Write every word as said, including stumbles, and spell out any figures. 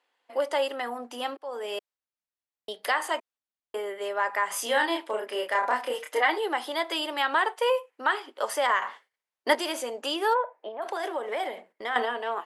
Me cuesta irme un tiempo de mi casa de, de vacaciones porque capaz que extraño. Imagínate irme a Marte, más, o sea, no tiene sentido y no poder volver. No, no, no.